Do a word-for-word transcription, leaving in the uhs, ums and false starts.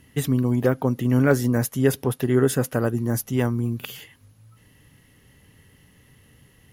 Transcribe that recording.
disminuida continuó en las dinastías posteriores hasta la dinastía Ming.